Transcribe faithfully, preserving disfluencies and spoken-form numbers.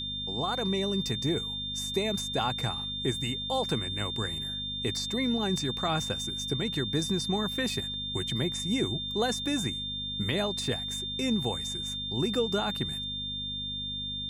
A lot of mailing to do. Stamps dot com is the ultimate no-brainer. It streamlines your processes to make your business more efficient, which makes you less busy. Mail checks, invoices, legal documents.